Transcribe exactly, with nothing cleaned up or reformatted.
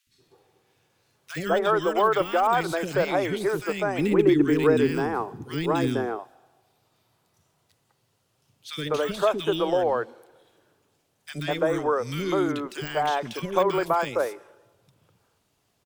They heard, they heard the word of God, and they said, hey, here's, here's the thing. thing. We need, we need to be ready, ready now, now, right, right now. now. So they, so they trusted, trusted the Lord, and they, and they were moved to act totally by faith. faith.